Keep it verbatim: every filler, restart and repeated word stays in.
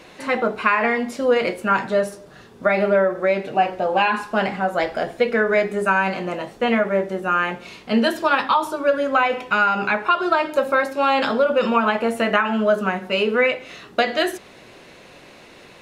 type of pattern to it. It's not just regular rib like the last one. It has like a thicker rib design and then a thinner rib design. And this one I also really like. Um, I probably liked the first one a little bit more. Like I said, that one was my favorite. But this